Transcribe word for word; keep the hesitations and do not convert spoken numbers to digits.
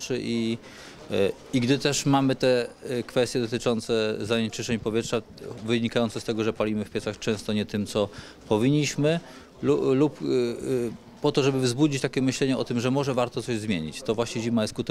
I, I gdy też mamy te kwestie dotyczące zanieczyszczeń powietrza wynikające z tego, że palimy w piecach często nie tym, co powinniśmy, lub, lub po to, żeby wzbudzić takie myślenie o tym, że może warto coś zmienić. To właśnie zima jest ku